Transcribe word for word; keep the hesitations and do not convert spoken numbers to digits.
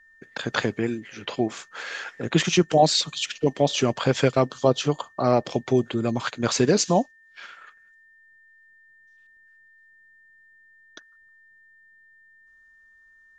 Très très belle, je trouve. Euh, Qu'est-ce que tu penses? Qu'est-ce que tu en penses? Tu as une préférable voiture à propos de la marque Mercedes, non?